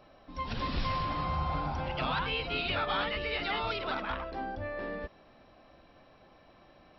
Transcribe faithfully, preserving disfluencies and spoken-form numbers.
Jadi dia banyak dia jauh ibu apa?